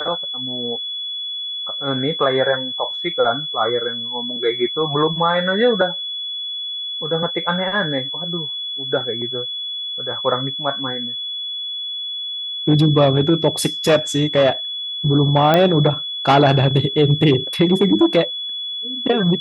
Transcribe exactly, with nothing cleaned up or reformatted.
ketemu ini player yang toksik kan, player yang ngomong kayak gitu, belum main aja udah udah ngetik aneh-aneh. Waduh, udah kayak gitu. Udah kurang nikmat mainnya. Setuju bang, itu toxic chat sih, kayak belum main udah kalah dari N T. Kayak gitu-gitu kayak ya